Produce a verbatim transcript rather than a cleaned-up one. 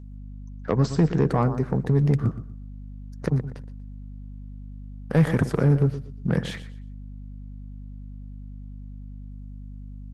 فبصيت لقيته عندي فقمت مديله. كمل. آخر سؤال. ماشي.